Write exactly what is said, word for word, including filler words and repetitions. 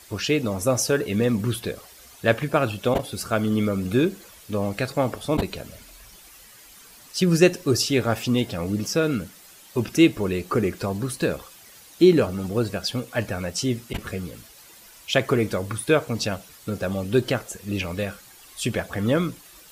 cocher dans un seul et même booster. La plupart du temps, ce sera minimum deux dans quatre-vingts pour cent des cas même. Si vous êtes aussi raffiné qu'un Wilson, optez pour les collector boosters et leurs nombreuses versions alternatives et premium. Chaque collector booster contient notamment deux cartes légendaires super premium,